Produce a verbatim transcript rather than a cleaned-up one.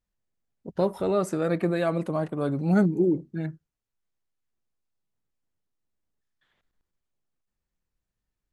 طب خلاص، يبقى انا كده ايه عملت معاك الواجب. المهم قول إيه؟